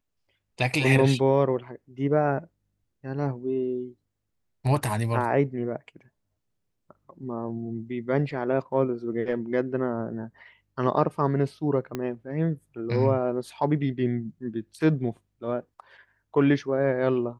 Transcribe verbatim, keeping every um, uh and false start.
تاكل القرش. والممبار والحاجات دي بقى. يا لهوي. متعة دي برضه. قعدني بقى كده. ما بيبانش عليا خالص بجد بجد. انا انا انا ارفع من الصورة كمان، فاهم اللي هو. مم. انا صحابي بي بي بيتصدموا اللي هو كل شوية يلا